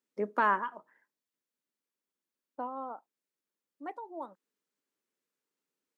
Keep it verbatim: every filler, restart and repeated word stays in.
หรือเปล่าก็ไม่ต้องห่วง